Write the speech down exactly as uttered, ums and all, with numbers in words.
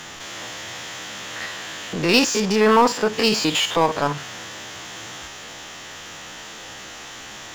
двести девяносто тысяч что-то.